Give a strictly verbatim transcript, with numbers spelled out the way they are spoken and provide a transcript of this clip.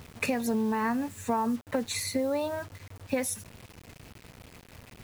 keeps a man from pursuing his